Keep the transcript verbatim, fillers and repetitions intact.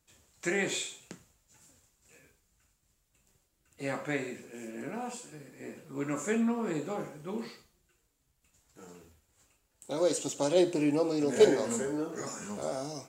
tres e a pei las, o inofenno e dos. Ah oui, c'est pas pareil per il nome inofenno. Ah,